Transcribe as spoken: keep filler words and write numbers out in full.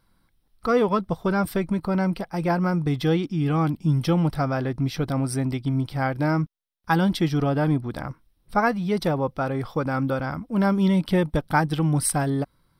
گاهی اوقات با خودم فکر میکنم که اگر من به جای ایران اینجا متولد میشدم و زندگی میکردم الان چه جور آدمی بودم. فقط یه جواب برای خودم دارم، اونم اینه که به قدر مسلح